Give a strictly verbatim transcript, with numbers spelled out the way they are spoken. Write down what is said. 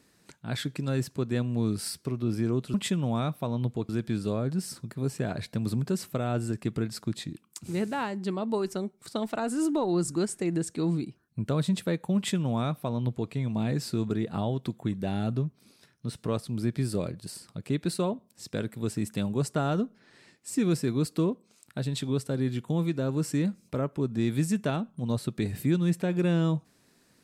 Acho que nós podemos produzir outro, continuar falando um pouco dos episódios. O que você acha? Temos muitas frases aqui para discutir. Verdade, uma boa. São, são frases boas, gostei das que eu vi. Então a gente vai continuar falando um pouquinho mais sobre autocuidado nos próximos episódios. Ok, pessoal? Espero que vocês tenham gostado. Se você gostou, a gente gostaria de convidar você para poder visitar o nosso perfil no Instagram,